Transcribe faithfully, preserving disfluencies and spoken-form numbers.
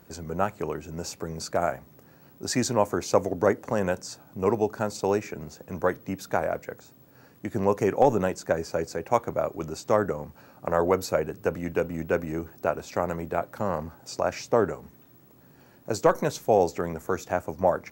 and binoculars in this spring sky. The season offers several bright planets, notable constellations, and bright deep sky objects. You can locate all the night sky sites I talk about with the Stardome on our website at w w w dot astronomy dot com slash stardome. As darkness falls during the first half of March,